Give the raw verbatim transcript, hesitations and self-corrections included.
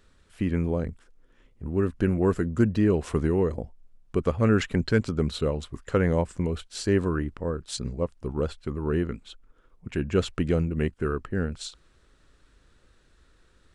feet in length, and would have been worth a good deal for the oil, but the hunters contented themselves with cutting off the most savory parts and left the rest to the ravens, which had just begun to make their appearance.